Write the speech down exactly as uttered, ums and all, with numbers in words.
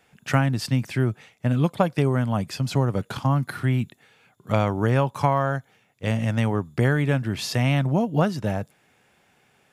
trying to sneak through, and it looked like they were in like some sort of a concrete uh, rail car, and, and they were buried under sand. What was that?